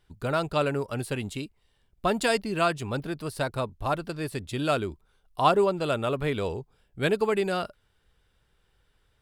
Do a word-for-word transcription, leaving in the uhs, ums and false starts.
గణాంకాలను అనుసరించి పంచాయతీరాజ్ మంత్రిత్వ శాఖ భారతదేశ జిల్లాలు ఆరు వందల నలభైలో వెనుకబడిన